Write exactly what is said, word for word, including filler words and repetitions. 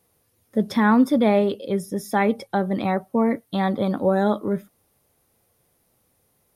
The town today is the site of an airport and an oil refinery.